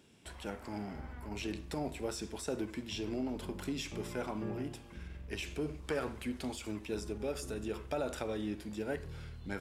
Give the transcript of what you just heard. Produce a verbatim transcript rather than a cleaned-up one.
En tout cas, quand, quand j'ai le temps, tu vois, c'est pour ça, depuis que j'ai mon entreprise, je peux faire à mon rythme et je peux perdre du temps sur une pièce de bœuf, c'est-à-dire pas la travailler tout direct, mais